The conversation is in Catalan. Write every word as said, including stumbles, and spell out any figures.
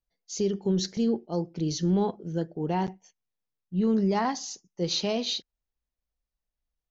Circumscriu el crismó decorat i un llaç teixeix